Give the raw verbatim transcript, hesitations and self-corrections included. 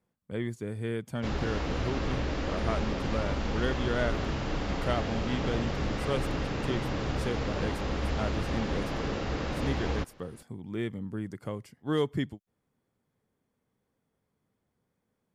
Maybe it's that head-turning character hooping or a hot new collab. Whatever you're after, you cop on eBay, you can trust it. Kicks will be checked by experts, not just any expert. Sneaker experts who live and breathe the culture. Real people.